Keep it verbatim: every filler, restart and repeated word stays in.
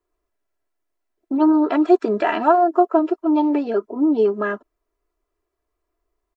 Nhưng em thấy tình trạng đó có con trước hôn nhân bây giờ cũng nhiều mà.